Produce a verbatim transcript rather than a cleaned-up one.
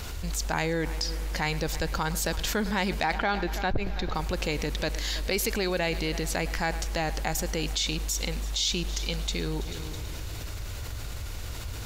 inspired kind of the concept for my background. It's nothing too complicated, but basically what I did is I cut that acetate sheets in, sheet into